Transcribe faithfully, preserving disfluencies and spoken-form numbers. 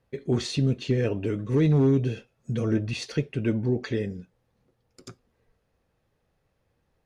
Au cimetière de Green-Wood dans le district de Brooklyn.